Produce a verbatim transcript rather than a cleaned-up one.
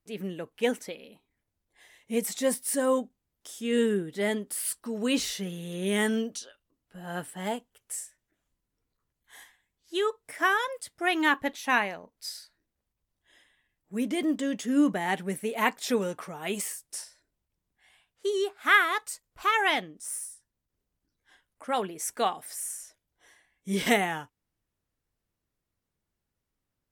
even look guilty. It's just so cute and squishy and perfect. You can't bring up a child. We didn't do too bad with the actual Christ. He had parents. Crowley scoffs. Yeah.